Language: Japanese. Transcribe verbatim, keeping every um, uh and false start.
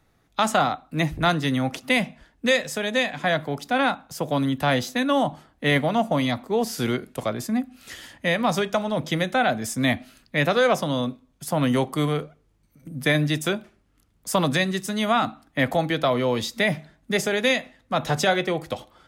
朝ね、何時に起きて、で、それで早く起きたら、そこに対しての英語の翻訳をするとかですね。えー、まあそういったものを決めたらですね、えー、例えばその、その翌前日、その前日には、えー、コンピューターを用意して、で、それで、まあ立ち上げておくと。